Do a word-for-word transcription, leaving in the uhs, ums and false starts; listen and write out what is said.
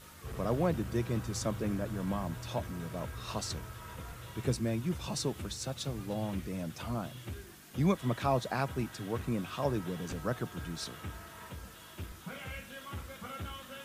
But I wanted to dig into something that your mom taught me about hustle. Because, man, you've hustled for such a long damn time. You went from a college athlete to working in Hollywood as a record producer.